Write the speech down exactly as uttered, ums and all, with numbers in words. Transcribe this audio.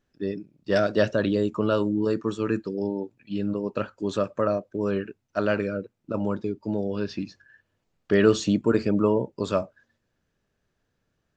eh, ya, ya estaría ahí con la duda y por sobre todo viendo otras cosas para poder alargar la muerte, como vos decís. Pero sí, por ejemplo, o sea,